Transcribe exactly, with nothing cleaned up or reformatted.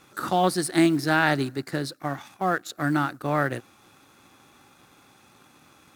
causes anxiety because our hearts are not guarded.